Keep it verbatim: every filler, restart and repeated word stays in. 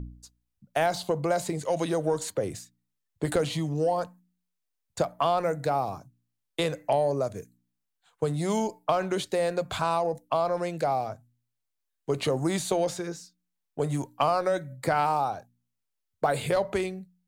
ask for blessings over your workspace because you want to honor God in all of it. When you understand the power of honoring God with your resources, when you honor God by helping